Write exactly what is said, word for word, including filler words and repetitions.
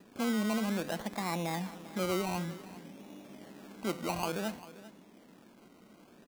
พรุ่งนี้ไม่ได้วันหยุดราชการนะรู้หรือยังหยุดยาวด้วย